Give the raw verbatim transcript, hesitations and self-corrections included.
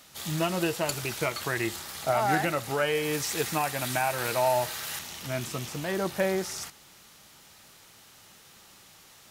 None of this has to be cut pretty. Um, right. You're gonna braise, it's not gonna matter at all. And then some tomato paste.